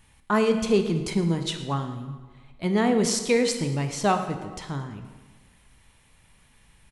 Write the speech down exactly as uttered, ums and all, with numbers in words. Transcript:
I had taken too much wine, and I was scarcely myself at the time.